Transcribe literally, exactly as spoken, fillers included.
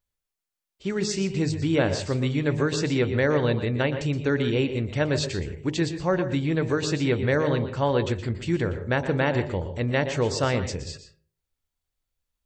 He received his B S from the University of Maryland in nineteen thirty-eight in chemistry, which is part of the University of Maryland College of Computer, Mathematical, and Natural Sciences.